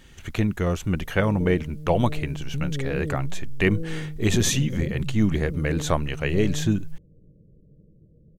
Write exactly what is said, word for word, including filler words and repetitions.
bekendtgørelse, men det kræver normalt en dommerkendelse, hvis man skal have adgang til dem. S S I vil angiveligt have dem alle sammen i realtid.